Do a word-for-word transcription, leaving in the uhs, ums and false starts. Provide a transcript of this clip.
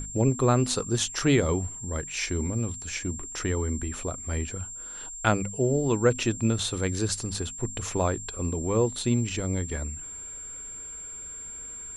One glance at this trio, writes Schumann of the Schubert Trio in B-flat major, and all the wretchedness of existence is put to flight, and the world seems young again.